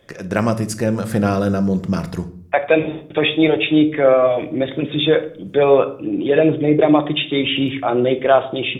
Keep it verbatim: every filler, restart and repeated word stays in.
k dramatickém finále na Montmartru? Tak ten letošní ročník, myslím si, že byl jeden z nejdramatičtějších a nejkrásnějších